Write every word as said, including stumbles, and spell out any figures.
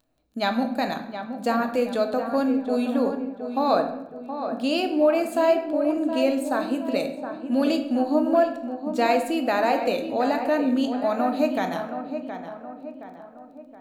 ᱧᱟᱢᱚᱜ ᱠᱟᱱᱟ, ᱡᱟᱦᱟᱸᱛᱮ ᱡᱚᱛᱚᱠᱷᱚᱱ ᱯᱩᱭᱞᱩ ᱦᱚᱲ ᱜᱮ ᱢᱚᱬᱮ ᱥᱟᱭ ᱯᱩᱱ ᱜᱮᱞ ᱥᱟᱹᱦᱤᱛ ᱨᱮ ᱢᱚᱞᱤᱠ ᱢᱩᱦᱚᱢᱢᱚᱫ ᱡᱟᱭᱥᱤ ᱫᱟᱨᱟᱭᱛᱮ ᱚᱞ ᱟᱠᱟᱱ ᱢᱤᱫ ᱚᱱᱚᱬᱦᱮ ᱠᱟᱱᱟ ᱾